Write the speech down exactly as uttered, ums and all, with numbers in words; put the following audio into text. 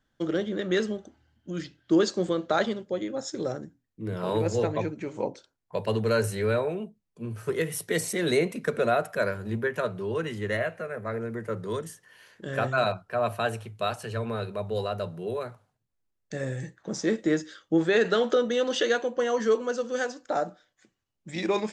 grande, né? Mesmo os dois com vantagem, não pode vacilar, né? Não pode Não, vacilar no jogo de volta. Copa do Brasil é um, um excelente campeonato, cara. Libertadores, direta, né? Vaga na Libertadores. É, Cada, cada fase que passa já é uma, uma bolada boa. é, com certeza. O Verdão também eu não cheguei a acompanhar o jogo, mas eu vi o resultado. Virou no